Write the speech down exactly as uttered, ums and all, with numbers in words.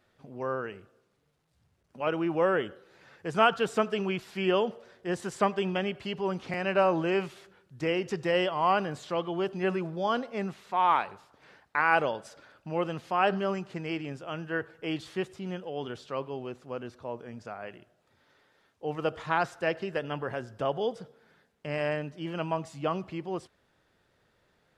worry. Why do we worry? It's not just something we feel. This is something many people in Canada live day to day on and struggle with. Nearly one in five adults, more than five million Canadians under age fifteen and older, struggle with what is called anxiety. Over the past decade, that number has doubled, and even amongst young people,